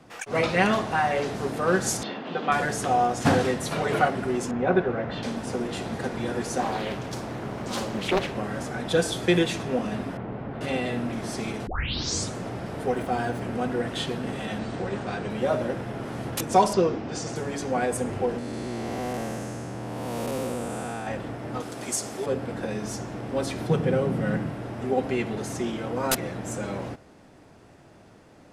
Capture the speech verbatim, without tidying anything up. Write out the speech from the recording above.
Right now, I reversed the miter saw so that it's forty-five degrees in the other direction so that you can cut the other side of the stretch bars. I just finished one, and you see forty-five in one direction and forty-five in the other. It's also, this is the reason why it's important of the piece of wood, because once you flip it over, you won't be able to see your line again. So